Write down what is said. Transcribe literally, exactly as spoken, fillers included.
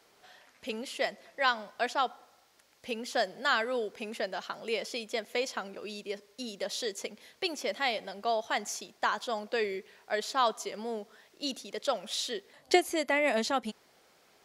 评选让儿少评审纳入评选的行列是一件非常有意义的意义的事情，并且它也能够唤起大众对于儿少节目议题的重视。这次担任儿少评